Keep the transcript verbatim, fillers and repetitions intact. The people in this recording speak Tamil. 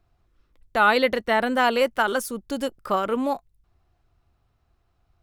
டாய்லெட்ட தெறந்தாலே தல சுத்துது, கருமம்.